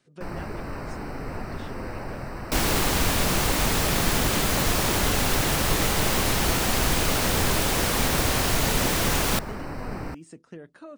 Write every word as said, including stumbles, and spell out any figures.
but now we have something we have to share with. They didn't want to release a clear code